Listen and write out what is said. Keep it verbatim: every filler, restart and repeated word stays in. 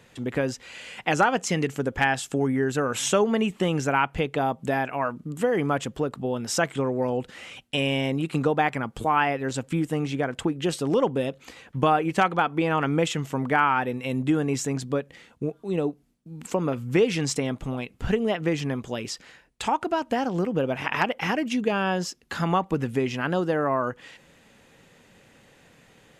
Because as I've attended for the past four years, there are so many things that I pick up that are very much applicable in the secular world, and you can go back and apply it. There's a few things you got to tweak just a little bit, but you talk about being on a mission from God and, and doing these things, but, you know, from a vision standpoint, putting that vision in place. Talk about that a little bit, about how, how did you guys come up with the vision? I know there are